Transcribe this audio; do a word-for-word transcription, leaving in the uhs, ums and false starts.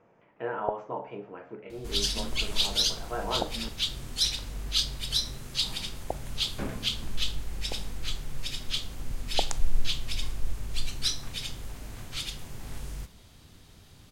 And then I was not paying for my food anyway, so I was going to order whatever I want.